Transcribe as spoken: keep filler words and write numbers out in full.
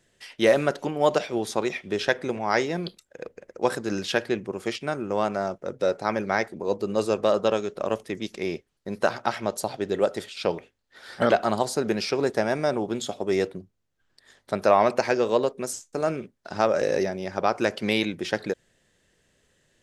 يا اما تكون واضح وصريح بشكل معين، واخد الشكل البروفيشنال اللي هو انا ب- بتعامل معاك بغض النظر بقى درجة قرابتي بيك ايه، انت أح- احمد صاحبي دلوقتي في الشغل. حلو. لا، انا هفصل بين الشغل تماما وبين صحوبيتنا. فانت لو عملت حاجة غلط مثلا، هب... يعني هبعت لك ميل بشكل